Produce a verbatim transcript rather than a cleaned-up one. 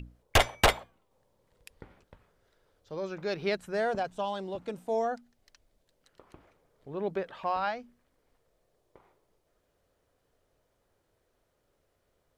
So those are good hits there. That's all I'm looking for. A little bit high.